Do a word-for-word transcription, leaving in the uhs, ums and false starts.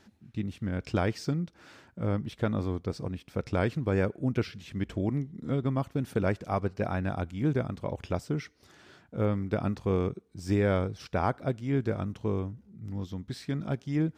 die nicht mehr gleich sind. Äh, ich kann also das auch nicht vergleichen, weil ja unterschiedliche Methoden äh, gemacht werden. Vielleicht arbeitet der eine agil, der andere auch klassisch, ähm, der andere sehr stark agil, der andere nur so ein bisschen agil.